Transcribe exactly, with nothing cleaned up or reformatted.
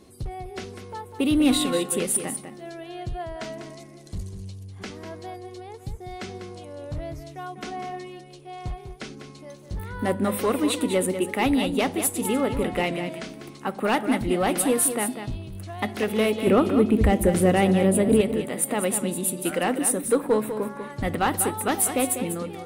Перемешиваю тесто. На дно формочки для запекания я постелила пергамент. Аккуратно влила тесто. Отправляю пирог выпекаться в заранее разогретую до ста восьмидесяти градусов духовку на двадцать-двадцать пять минут.